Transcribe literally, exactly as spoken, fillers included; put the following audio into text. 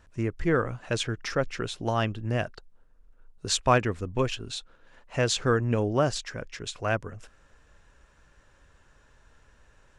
The Epeira has her treacherous limed net. The spider of the bushes has her no less treacherous labyrinth.